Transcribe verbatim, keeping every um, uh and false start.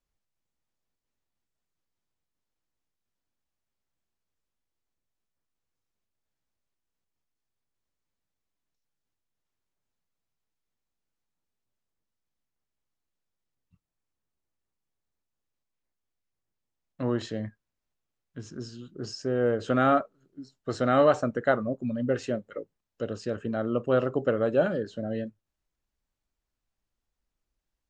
Uy, sí. Es, es- es, eh, suena, pues suena bastante caro, ¿no? Como una inversión, pero, pero si al final lo puedes recuperar allá, eh, suena bien.